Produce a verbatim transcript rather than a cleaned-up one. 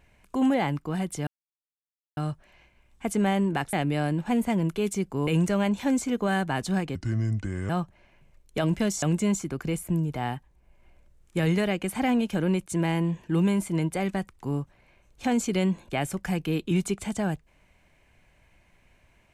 꿈을 안고 하죠. 하지만 막상 하면 환상은 깨지고 냉정한 현실과 마주하게 되는데요. 영표 씨, 영진 씨도 그랬습니다. 열렬하게 사랑에 결혼했지만 로맨스는 짧았고 현실은 야속하게 일찍 찾아왔다.